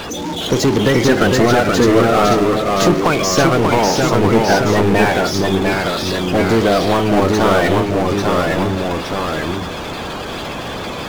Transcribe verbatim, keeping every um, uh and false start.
Let's see, the big difference went up to uh, two point seven volts when we hit that min max. We'll do that one more time. One more time. One more time.